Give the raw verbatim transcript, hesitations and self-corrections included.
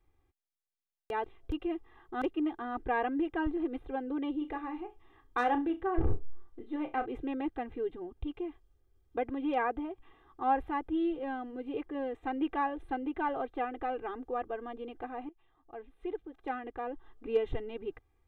याद, ठीक है। लेकिन प्रारंभिक काल जो है मिश्र बंधु ने ही कहा है, आरंभिक काल जो है अब इसमें मैं कंफ्यूज हूँ, ठीक है, बट मुझे याद है। और साथ ही आ, मुझे एक संधि काल संधि काल और चारण काल राम कुमार वर्मा जी ने कहा है, और सिर्फ चारण काल ग्रियर्सन ने भी